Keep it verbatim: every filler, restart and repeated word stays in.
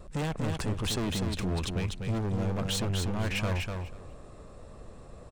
The Admiralty proceedings towards me, you will know much sooner than I shall.